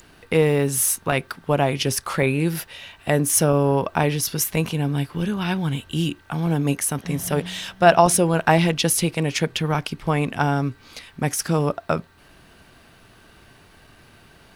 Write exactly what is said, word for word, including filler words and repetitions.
is like what I just crave. And so I just was thinking, I'm like, what do I want to eat? I want to make something. Mm-hmm. So, but also when I had just taken a trip to Rocky Point, um, Mexico, uh,